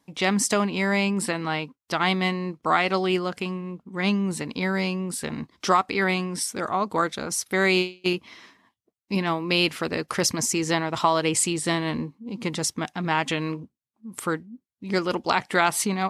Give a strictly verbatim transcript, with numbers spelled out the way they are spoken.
gemstone earrings and like diamond bridal-y looking rings and earrings and drop earrings. They're all gorgeous. Very, you know, made for the Christmas season or the holiday season. And you can just m- imagine for your little black dress, you know,